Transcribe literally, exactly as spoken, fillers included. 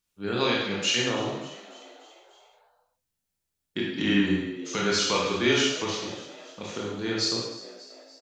Mesmo em em China, alguns? E e foi nesses quatro dias que foste? Ou foi um dia só?